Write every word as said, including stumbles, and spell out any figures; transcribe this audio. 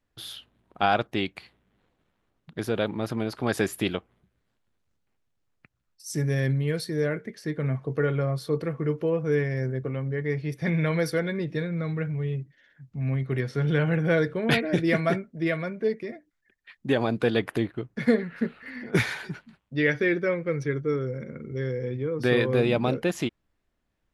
Arctic, eso era más o menos como ese estilo. Sí, de Muse y de Arctic sí conozco, pero los otros grupos de, de Colombia que dijiste no me suenan y tienen nombres muy, muy curiosos, la verdad. ¿Cómo era? ¿Diamante, diamante qué? Diamante eléctrico. ¿Llegaste a irte a un concierto de, de ellos De, de o...? diamante, sí.